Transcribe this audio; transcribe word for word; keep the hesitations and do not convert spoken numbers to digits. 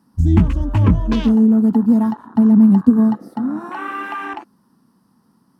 Si yo son colores. Yo te doy lo que tú quieras, bailame en el tubo.